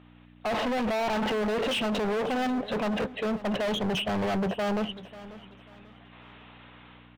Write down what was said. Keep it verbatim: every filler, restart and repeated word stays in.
Außerdem war an theoretischen Untersuchungen zur Konstruktion von Teilchenbeschleunigern beteiligt.